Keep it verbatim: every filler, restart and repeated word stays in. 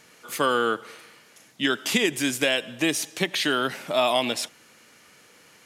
for your kids is that this picture uh, on this